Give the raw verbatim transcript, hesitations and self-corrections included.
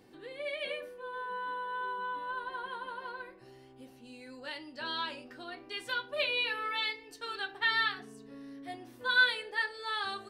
before. If you and I could disappear into the past and find that love